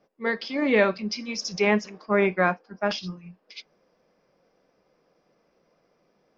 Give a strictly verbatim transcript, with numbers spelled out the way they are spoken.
Mercurio continues to dance and choreograph professionally.